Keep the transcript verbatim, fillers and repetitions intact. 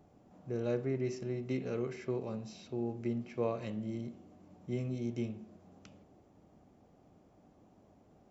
the library recently did a roadshow on Soo Bin Chua and Ying E Ding